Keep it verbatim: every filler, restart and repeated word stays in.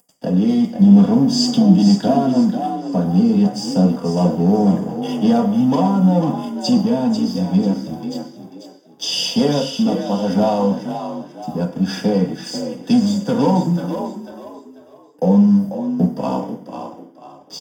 Столетним русским великаном помериться головою, и обманом тебя не свергнуть. Тщетно поражал тебя пришелец, ты вздрогнул, он упал, упал.